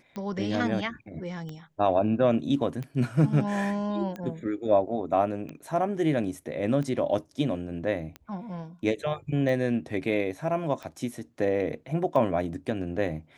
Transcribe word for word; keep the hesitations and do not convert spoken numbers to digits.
너 왜냐면 내향이야? 이게 외향이야? 나 완전 E거든. 어, E에도 어, 불구하고 나는 사람들이랑 있을 때 에너지를 얻긴 얻는데 어, 어, 예전에는 되게 사람과 같이 있을 때 행복감을 많이 느꼈는데